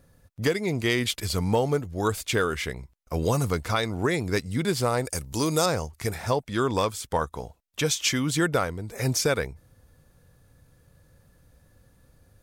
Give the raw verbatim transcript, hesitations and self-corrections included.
Getting engaged is a moment worth cherishing. A one-of-a-kind ring that you design at Blue Nile can help your love sparkle. Just choose your diamond and setting.